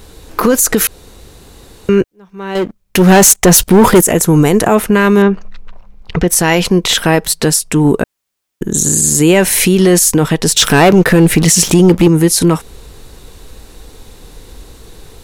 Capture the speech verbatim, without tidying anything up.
kurz gefragt, nochmal, du hast das Buch jetzt als Momentaufnahme bezeichnet, schreibst, dass du sehr vieles noch hättest schreiben können, vieles ist liegen geblieben. Willst du noch